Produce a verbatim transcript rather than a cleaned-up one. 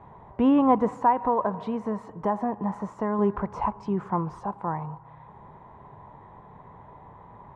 Being a disciple of Jesus doesn't necessarily protect you from suffering.